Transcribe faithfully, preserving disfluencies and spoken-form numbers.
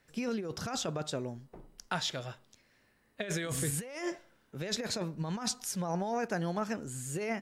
תזכיר לי אותך, שבת שלום. אשכרה. איזה יופי. זה, ויש לי עכשיו ממש צמרמורת, אני אומר לכם, זה